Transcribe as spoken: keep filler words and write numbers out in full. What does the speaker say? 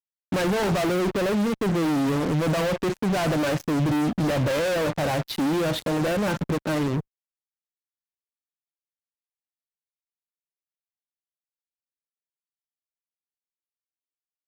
Mas não, o valor aí pelas dicas aí. Eu vou dar uma pesquisada mais sobre Ilhabela, Paraty. Eu acho que é um lugar massa pra estar indo.